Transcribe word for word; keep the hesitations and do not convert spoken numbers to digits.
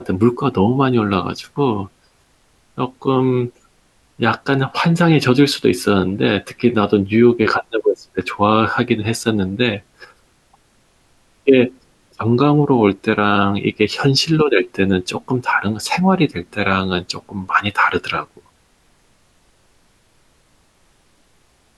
물가가 너무 많이 올라가지고 조금 약간 환상에 젖을 수도 있었는데, 특히 나도 뉴욕에 간다고 했을 때 좋아하기는 했었는데, 이게 관광으로 올 때랑 이게 현실로 낼 때는 조금 다른, 생활이 될 때랑은 조금 많이 다르더라고.